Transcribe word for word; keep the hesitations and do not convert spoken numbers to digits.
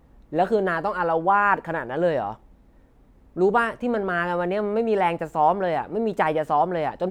แล้วคือนาต้องอาละวาดขนาดนั้นเลยเหรอรู้ป่ะที่มันมากันวันนี้มันไม่มีแรงจะซ้อมเลยอ่ะไม่มีใจจะซ้อมเลยอ่ะจน